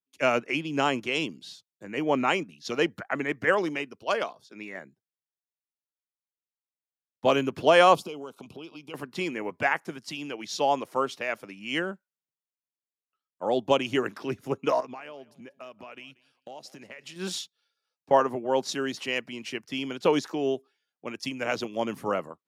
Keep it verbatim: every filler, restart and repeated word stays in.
uh, eighty-nine games, and they won ninety. So they, I mean, they barely made the playoffs in the end. But in the playoffs, they were a completely different team. They were back to the team that we saw in the first half of the year. Our old buddy here in Cleveland, my old uh, buddy, Austin Hedges, part of a World Series championship team. And it's always cool when a team that hasn't won in forever